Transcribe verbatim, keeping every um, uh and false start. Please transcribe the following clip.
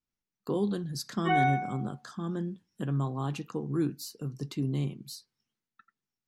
Golden has commented on the common etymological roots of the two names.